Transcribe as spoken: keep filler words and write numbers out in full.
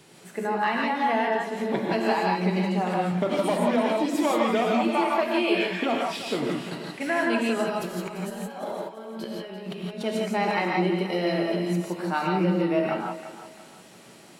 Das ist genau ein Jahr her, dass wir die Buchmesse angekündigt haben. Das machen wir auch diesmal wieder. Die Zeit vergeht. Ja, stimmt. Genau, nächste Woche. Und äh, ich gebe euch jetzt einen kleinen Einblick äh, in dieses Programm, denn wir werden auch